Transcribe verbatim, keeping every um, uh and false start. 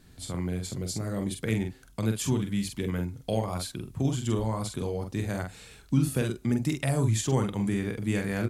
som, øh, som man snakker om i Spanien, og naturligvis bliver man overrasket, positivt overrasket over det her udfald, men det er jo historien om Villarreal,